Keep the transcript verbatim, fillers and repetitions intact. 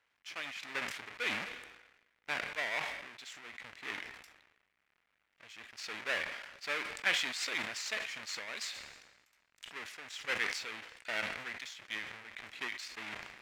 change the length of the beam, that bar will just recompute, as you can see there. So as you've seen, the section size will force Revit to um, redistribute and recompute the